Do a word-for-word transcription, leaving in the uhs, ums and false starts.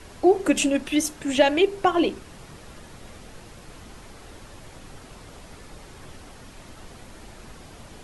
Ou que tu ne puisses plus jamais parler.